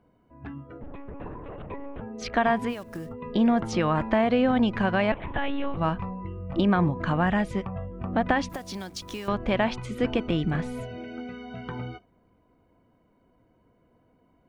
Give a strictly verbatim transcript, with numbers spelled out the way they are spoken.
力強く命を与えるように輝く太陽は今も変わらず私たちの地球を照らし続けています。